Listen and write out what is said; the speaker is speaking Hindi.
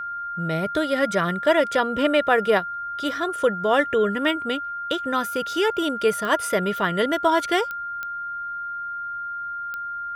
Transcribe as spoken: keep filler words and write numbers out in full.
मैं तो यह जानकर अचंभे में पड़ गया कि हम फुटबॉल टूर्नामेंट में एक नौसिखिया टीम के साथ सेमीफ़ाइनल में पहुँच गए।